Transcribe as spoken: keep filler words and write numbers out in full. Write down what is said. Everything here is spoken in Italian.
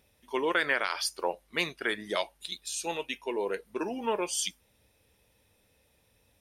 di colore nerastro, mentre gli occhi sono di colore bruno-rossiccio.